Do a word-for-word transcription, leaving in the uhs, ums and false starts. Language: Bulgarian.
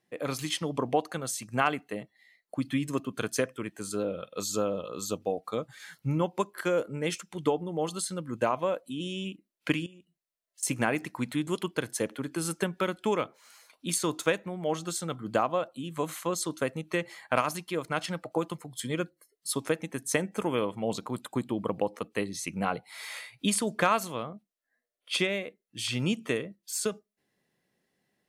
различна обработка на сигналите, които идват от рецепторите за, за, за болка, но пък нещо подобно може да се наблюдава и при сигналите, които идват от рецепторите за температура. И съответно може да се наблюдава и в съответните разлики в начина, по който функционират съответните центрове в мозъка, които, които обработват тези сигнали. И се оказва, че жените са